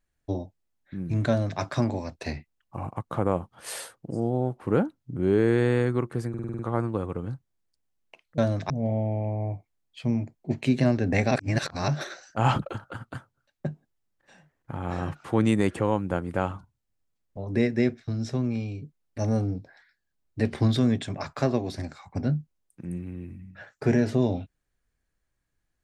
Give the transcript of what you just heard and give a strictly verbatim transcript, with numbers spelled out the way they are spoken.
음. 인간은 악한 것 같아. 아, 악하다. 오, 그래? 왜 그렇게 생각하는 거야, 그러면? 인간은, 악- 어, 좀 웃기긴 한데 내가 악인 가 아, 아, 본인의 경험담이다. 어, 내, 내 본성이, 나는 내 본성이 좀 악하다고 생각하거든? 음, 그래서